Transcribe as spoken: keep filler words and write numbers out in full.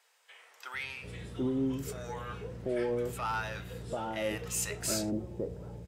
three, three four, four, five, five, and six. And six.